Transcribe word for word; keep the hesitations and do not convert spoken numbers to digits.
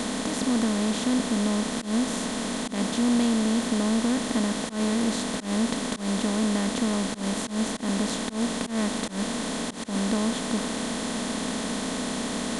This moderation innocence that you may live longer and acquire the strength to enjoy natural blessings and bestow character upon those to